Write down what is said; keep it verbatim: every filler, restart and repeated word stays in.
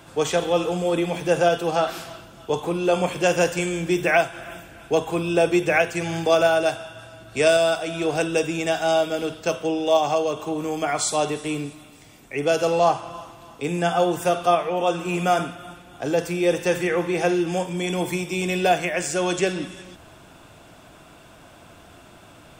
وشر الأمور محدثاتها وكل محدثة بدعة وكل بدعة ضلالة. يا أيها الذين آمنوا اتقوا الله وكونوا مع الصادقين. عباد الله، إن أوثق عرى الإيمان التي يرتفع بها المؤمن في دين الله عز وجل